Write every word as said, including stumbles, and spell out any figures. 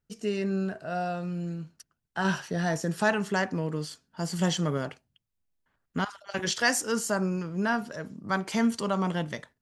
den, ähm, ach, wie heißt den Fight-and-Flight-Modus. Hast du vielleicht schon mal gehört? Ne? Wenn man gestresst ist, dann, ne, man kämpft oder man rennt weg.